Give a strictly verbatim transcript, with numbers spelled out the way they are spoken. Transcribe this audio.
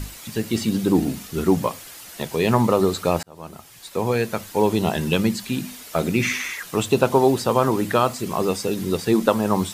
třicet tisíc druhů zhruba, jako jenom brazilská savana. Z toho je tak polovina endemických a když prostě takovou savanu vykácím a zase, zaseju tam jenom